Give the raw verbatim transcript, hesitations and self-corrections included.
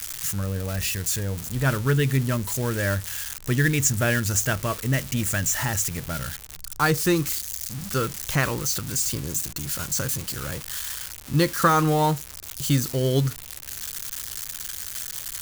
from earlier last year too. You got a really good young core there, but you're going to need some veterans to step up, and that defense has to get better. I think the catalyst of this team is the defense. I think you're right. Nick Kronwall, he's old.